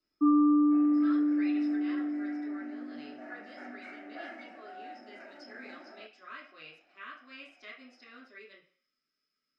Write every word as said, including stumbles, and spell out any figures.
Concrete is renowned for its durability. For this reason, many people use this material to make driveways, pathways, stepping stones, or even